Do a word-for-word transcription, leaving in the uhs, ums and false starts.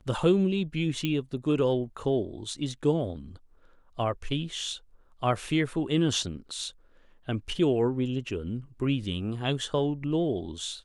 The homely beauty of the good old cause is gone. Our peace, our fearful innocence, and pure religion breeding household laws.